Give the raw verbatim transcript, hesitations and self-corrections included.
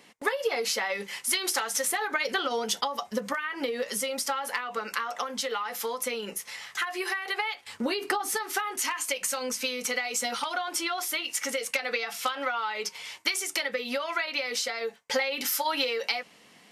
Radio show Zoomstars to celebrate the launch of the brand new Zoomstars album out on July fourteenth. Have you heard of it? We've got some fantastic songs for you today, so hold on to your seats because it's going to be a fun ride. This is going to be your radio show played for you every